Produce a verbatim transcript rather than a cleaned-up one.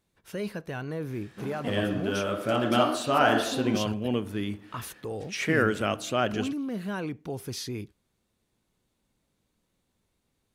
Θα είχατε ανέβει τριάντα βαθμούς. And uh, found him outside, sitting on one of the chairs outside. Πολύ μεγάλη υπόθεση